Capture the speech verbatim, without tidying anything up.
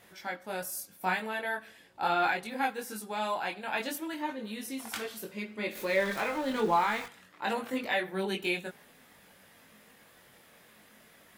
Triplus fine liner. Uh, I do have this as well. I you know I just really haven't used these as much as the Papermate flares. I don't really know why. I don't think I really gave them